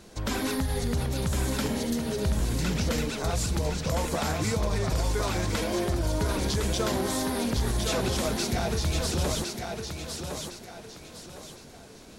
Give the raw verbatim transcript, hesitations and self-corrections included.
You drink, I smoke, alright. We all here in the building. Jim Jones, Killer Trucks, got it.